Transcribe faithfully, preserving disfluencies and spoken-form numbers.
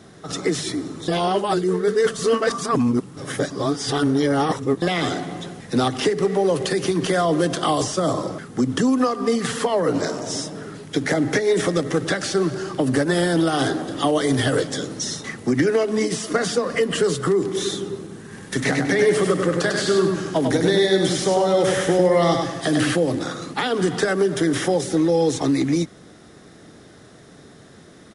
Als issues. Now, while you really some fellows are near our land and are capable of taking care of it ourselves. We do not need foreigners to campaign for the protection of Ghanaian land, our inheritance. We do not need special interest groups to campaign for the protection of Ghanaian soil, flora, and fauna. I am determined to enforce the laws on elite